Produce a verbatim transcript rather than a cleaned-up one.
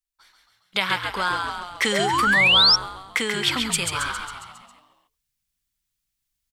라합과 그 부모와 그 형제와